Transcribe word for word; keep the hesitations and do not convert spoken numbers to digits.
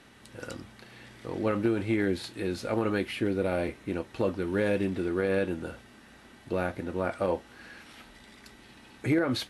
Um, what I'm doing here is, is I want to make sure that I, you know, plug the red into the red and the black into black. Oh, here I'm